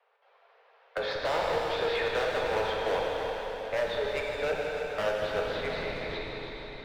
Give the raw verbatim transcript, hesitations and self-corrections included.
Està obsessionat amb l'esport. És addicte a exercici físic.